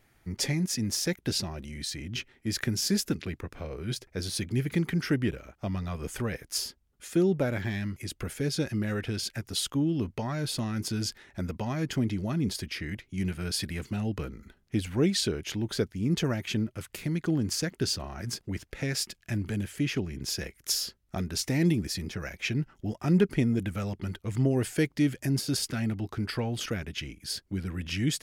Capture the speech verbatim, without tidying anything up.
Intense insecticide usage is consistently proposed as a significant contributor, among other threats. Phil Batterham is Professor Emeritus at the School of Biosciences and the Bio twenty-one Institute, University of Melbourne. His research looks at the interaction of chemical insecticides with pest and beneficial insects. Understanding this interaction will underpin the development of more effective and sustainable control strategies, with a reduced